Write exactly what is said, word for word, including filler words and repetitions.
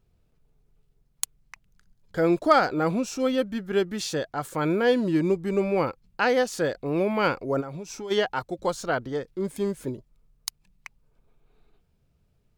Kanko a n'ahosuo yɛ bibire bi hyɛ afannan mmienu binom a ayɛ sɛ nwoma a wɔ n'ahosuo yɛ akokɔsradeɛ mfimfini.